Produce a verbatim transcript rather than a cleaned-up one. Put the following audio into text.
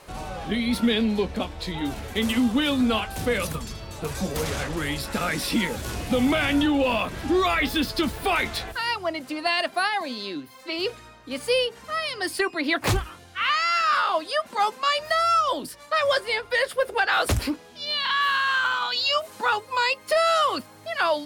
These men look up to you, and you will not fail them. The boy I raised dies here. The man you are rises to fight! I wouldn't do that if I were you, thief. You see, I am a superhero. Ow! You broke my nose! I wasn't even finished with what I was... Ow! You broke my tooth! You know,